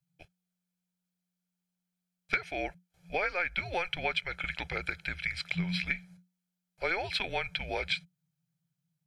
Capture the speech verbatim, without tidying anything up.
Therefore, while I do want to watch my critical path activities closely, I also want to watch